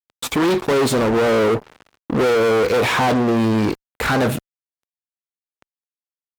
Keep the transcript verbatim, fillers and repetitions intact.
three plays in a row where it had me kind of